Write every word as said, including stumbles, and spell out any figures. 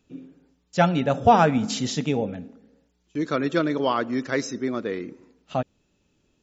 将你的話語啟示給我們。主求你將你嘅話語啟示俾我哋。